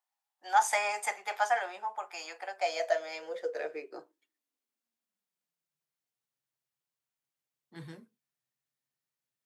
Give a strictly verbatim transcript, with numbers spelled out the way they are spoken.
No sé si a ti te pasa lo mismo porque yo creo que allá también hay mucho tráfico. Ujú.